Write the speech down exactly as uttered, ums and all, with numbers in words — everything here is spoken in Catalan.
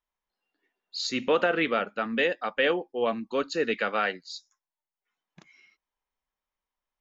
S'hi pot arribar també a peu o amb cotxe de cavalls.